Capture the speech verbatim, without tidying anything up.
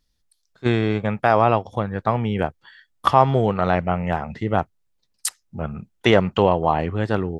คืองั้นแปลว่าเราควรจะต้องมีแบบข้อมูลอะไรบางอย่างที่แบบเหมือนเตรียมตัวไว้เพื่อจะรู้